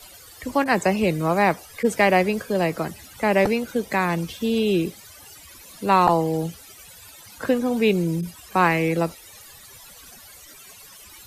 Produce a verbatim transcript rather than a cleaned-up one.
ทุกคนอาจจะเห็นว่าแบบคือ skydiving คืออะไรก่อน skydiving คือการที่เราขึ้นเครื่องบินไปแล้ว